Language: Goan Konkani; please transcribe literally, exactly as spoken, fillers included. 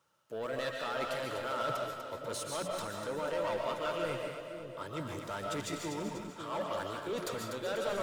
पोरण्या काळख्या घरांत अकस्मात थंड वारें व्हांवपाक लागलें आनी भुतांचें चिंतून हांव आनीकय थंडगार जालों.